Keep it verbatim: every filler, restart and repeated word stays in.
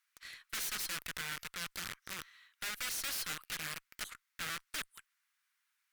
Vissa saker behöver gå bra. Men vissa saker är borta och ord.